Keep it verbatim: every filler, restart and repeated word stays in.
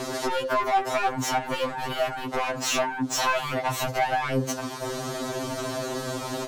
Ddwy gofal plant a dim rieni blant siarn tair a phederaid.